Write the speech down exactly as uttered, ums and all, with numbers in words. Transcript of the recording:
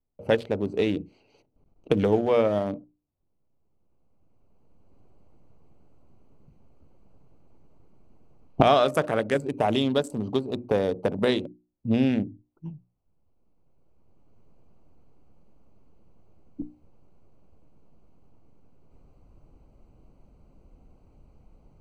فاشلة جزئية. اللي هو اه قصدك على الجزء التعليمي بس مش جزء الت- التربية. امم.